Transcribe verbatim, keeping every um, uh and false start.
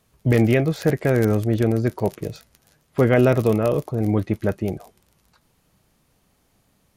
Vendiendo cerca de dos millones de copias, fue galardonado con el multiplatino.